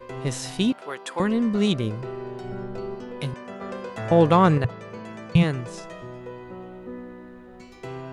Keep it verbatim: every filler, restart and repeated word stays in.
His feet were torn and bleeding. And hold on, hands.